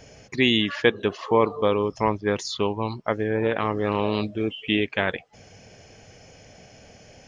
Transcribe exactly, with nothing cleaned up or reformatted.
Grille faite de forts barreaux transversaux avérés environ deux pieds carrés.